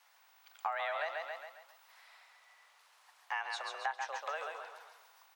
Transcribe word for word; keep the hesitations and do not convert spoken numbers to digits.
Aureolin, and some natural blue.